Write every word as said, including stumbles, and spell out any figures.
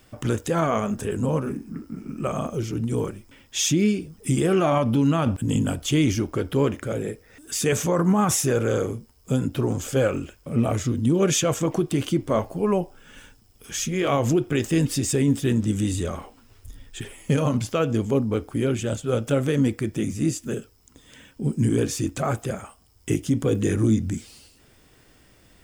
Plătea antrenor la juniori și el a adunat din acei jucători care se formaseră într-un fel la juniori și a făcut echipa acolo și a avut pretenții să intre în divizia A. Și eu am stat de vorbă cu el și am spus, atâta vreme cât există universitatea, echipă de rugby,